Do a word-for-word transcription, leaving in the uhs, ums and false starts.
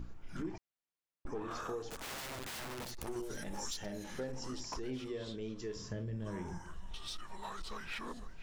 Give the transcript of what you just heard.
Youth Police Force Primary School and Saint Francis Xavier Major Seminary. Civilization.